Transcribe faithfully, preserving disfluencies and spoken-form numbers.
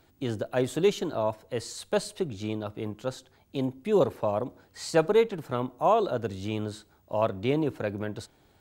is the isolation of a specific gene of interest in pure form separated from all other genes or D N A fragments